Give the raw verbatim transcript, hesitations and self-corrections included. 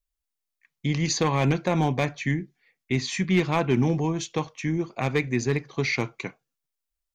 Il y sera notamment battu et subira de nombreuses tortures avec des électrochocs.